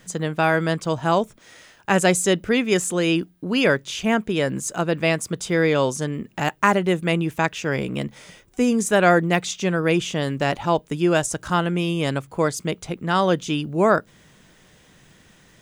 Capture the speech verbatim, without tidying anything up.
It's in environmental health. As I said previously, we are champions of advanced materials and additive manufacturing and things that are next generation that help the U S economy and, of course, make technology work.